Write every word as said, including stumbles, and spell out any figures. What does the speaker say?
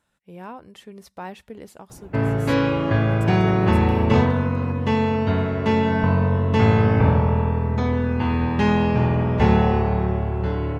Ja, und ein schönes Beispiel ist auch so dieses...